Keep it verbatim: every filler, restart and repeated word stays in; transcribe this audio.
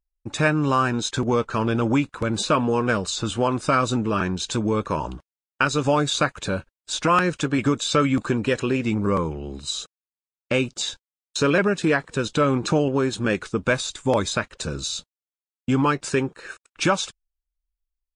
ten lines to work on in a week when someone else has one thousand lines to work on. As a voice actor, strive to be good so you can get leading roles. eight. Celebrity actors don't always make the best voice actors. You might think, just